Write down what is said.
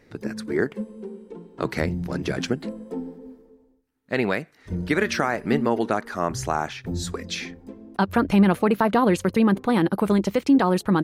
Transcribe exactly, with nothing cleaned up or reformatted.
but that's weird. Okay, one judgment. Anyway, give it a try at mintmobile.com slash switch. Upfront payment of forty-five dollars for three-month plan, equivalent to fifteen dollars per month